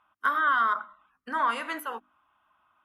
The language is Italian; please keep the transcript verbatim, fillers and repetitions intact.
Ah, no, io pensavo.